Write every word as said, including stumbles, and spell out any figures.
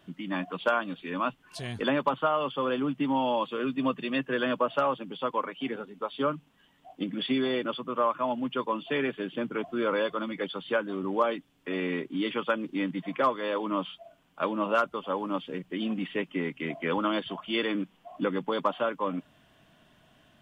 Argentina en estos años y demás. Sí. El año pasado, sobre el último sobre el último trimestre del año pasado, se empezó a corregir esa situación. Inclusive nosotros trabajamos mucho con CERES, el Centro de Estudio de Realidad Económica y Social de Uruguay, eh, y ellos han identificado que hay algunos algunos datos, algunos este, índices que, que, que de alguna manera sugieren lo que puede pasar con